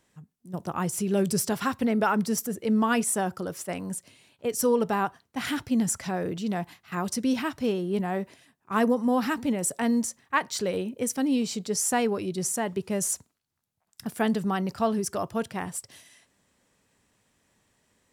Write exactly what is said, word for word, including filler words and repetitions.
not that I see loads of stuff happening, but I'm just in my circle of things. It's all about the happiness code, you know, how to be happy, you know, I want more happiness. And actually, it's funny you should just say what you just said, because a friend of mine, Nicole, who's got a podcast,